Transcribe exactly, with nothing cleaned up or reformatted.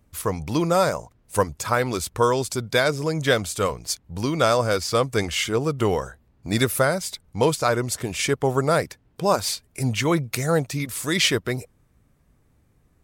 From Blue Nile. From timeless pearls to dazzling gemstones, Blue Nile has something she'll adore. Need it fast? Most items can ship overnight. Plus, enjoy guaranteed free shipping